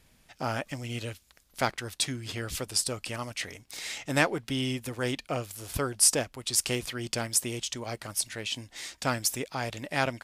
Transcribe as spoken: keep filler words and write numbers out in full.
uh, and we need a factor of two here for the stoichiometry, and that would be the rate of the third step, which is K three times the H two I concentration times the iodine atom